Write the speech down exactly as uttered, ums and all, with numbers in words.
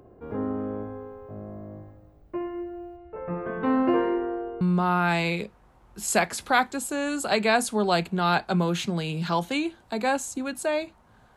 My sex practices, I guess, were like not emotionally healthy, I guess you would say.